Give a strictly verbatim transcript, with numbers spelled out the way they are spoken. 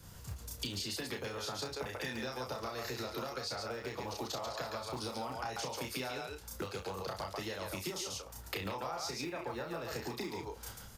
insisten que Pedro Sánchez pretende agotar la legislatura a pesar de que, como escuchabas, Carles Puigdemont ha hecho oficial lo que por otra parte ya era oficioso, que no va a seguir apoyando al Ejecutivo.